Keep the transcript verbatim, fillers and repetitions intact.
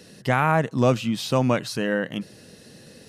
God loves you so much, Sarah, and